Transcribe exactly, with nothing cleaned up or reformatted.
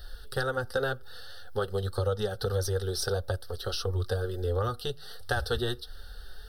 kellemetlenebb, vagy mondjuk a radiátorvezérlő szelepet, vagy hasonlót elvinné valaki. Tehát, hogy egy